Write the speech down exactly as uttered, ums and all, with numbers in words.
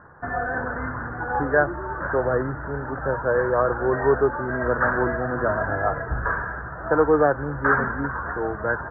ठीक है। तो भाई सीन कुछ ऐसा है यार, वोल्वो तो थी नहीं वरना वोल्वो में जाना है यार। चलो कोई बात नहीं, ये होगी तो बैठ